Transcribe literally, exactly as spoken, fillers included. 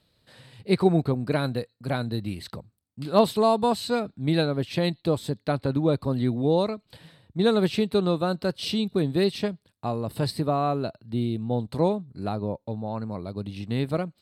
E comunque un grande, grande disco. Los Lobos, millenovecentosettantadue con gli War, millenovecentonovantacinque invece al Festival di Montreux, lago omonimo al lago di Ginevra,